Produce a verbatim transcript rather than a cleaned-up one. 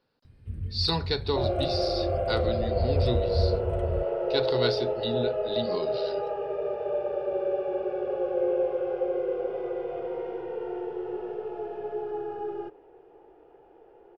cent quatorze BIS avenue Montjovis, quatre-vingt-sept mille Limoges.